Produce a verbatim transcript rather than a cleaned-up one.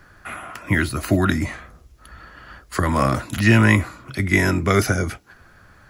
Here's the forty from uh, Jimmy. Again, both have